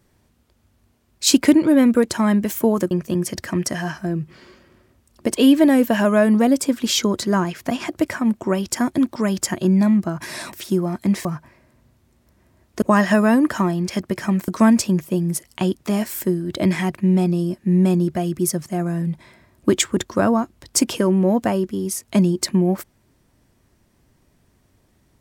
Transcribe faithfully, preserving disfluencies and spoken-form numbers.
She couldn't remember a time before the things had come to her home, but even over her own relatively short life, they had become greater and greater in number, fewer and fewer. While her own kind had become the grunting things, ate their food and had many, many babies of their own, which would grow up to kill more babies and eat more.